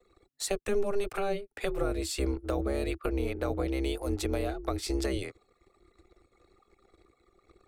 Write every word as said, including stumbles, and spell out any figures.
सेप्तेम्बरनिफ्राय फेब्रुआरिसिम दावबायारिफोरनि दावबायनायनि अनजिमाया बांसिन जायो।